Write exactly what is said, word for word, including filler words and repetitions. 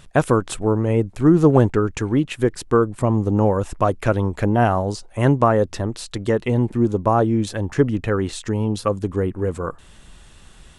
Efforts were made through the winter to reach Vicksburg from the north by cutting canals and by attempts to get in through the bayous and tributary streams of the Great River.